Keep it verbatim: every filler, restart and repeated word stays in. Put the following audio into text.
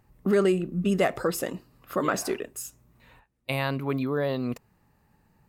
really be that person for my yeah. students. And when you were in